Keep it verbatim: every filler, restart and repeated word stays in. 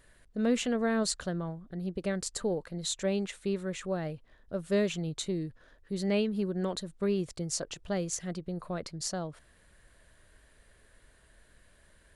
The motion aroused Clement, and he began to talk in a strange, feverish way, of Virginie too, whose name he would not have breathed in such a place had he been quite himself.